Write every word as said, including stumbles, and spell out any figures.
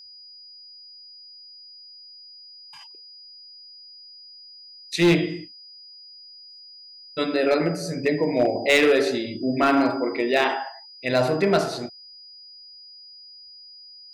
Sí, donde realmente se sentían como héroes y humanos, porque ya en las últimas